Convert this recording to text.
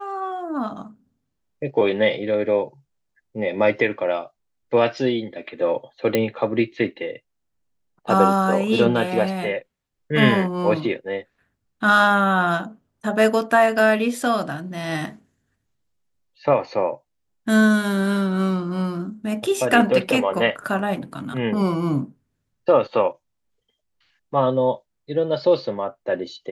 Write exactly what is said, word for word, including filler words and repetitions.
あ、結構ね、いろいろね、巻いてるから、分厚いんだけど、それにかぶりついて食べるああ、といいいろんな味がしね。て、ううん、美味しいんうん。よね。ああ、食べ応えがありそうだね。そうそうんうんうんうん。メう。やっキシカンっぱりどうしてて結構もね、辛いのかな。ううん。んうん。そうそう。まあ、あの、いろんなソースもあったりし